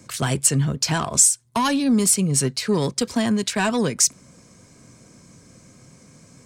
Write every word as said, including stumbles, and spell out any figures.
flights and hotels. All you're missing is a tool to plan the travel experience.